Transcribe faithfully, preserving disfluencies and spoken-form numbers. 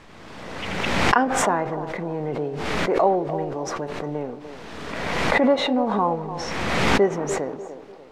Outside in the community, the old mingles with the new. Traditional homes, businesses,